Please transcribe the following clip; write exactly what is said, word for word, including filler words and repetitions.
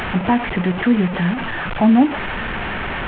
Un pacte de Toyota en entre